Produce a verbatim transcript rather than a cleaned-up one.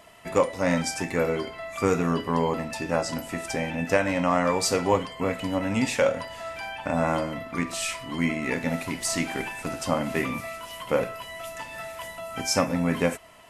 We've got plans to go further abroad in two thousand fifteen, and Danny and I are also work working on a new show, uh, which we are going to keep secret for the time being, but it's something we're definitely